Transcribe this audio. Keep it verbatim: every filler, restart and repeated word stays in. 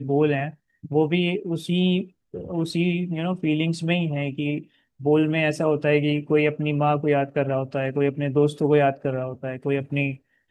बोल हैं वो भी उसी उसी यू नो फीलिंग्स में ही है कि बोल में ऐसा होता है कि कोई अपनी माँ को याद कर रहा होता है, कोई अपने दोस्तों को याद कर रहा होता है, कोई अपनी